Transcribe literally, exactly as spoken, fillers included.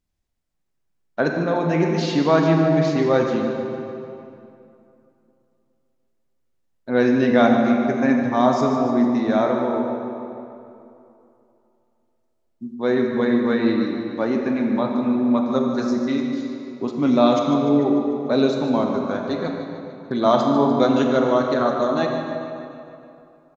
अरे तुमने वो देखी थी शिवाजी मूवी, शिवाजी, रजनीकांत की? कितनी धांसू मूवी थी यार वो। वही वही वही भाई, इतनी मस्त मूवी, मतलब जैसे कि उसमें लास्ट में वो पहले उसको मार देता है, ठीक है, फिर लास्ट में वो गंज करवा के आता है ना,